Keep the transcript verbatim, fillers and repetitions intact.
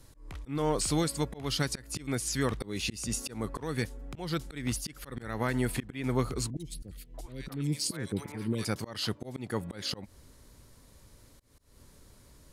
Но свойство повышать активность свертывающей системы крови может привести к формированию фибриновых сгустков, поэтому не стоит употреблять отвар шиповника в большом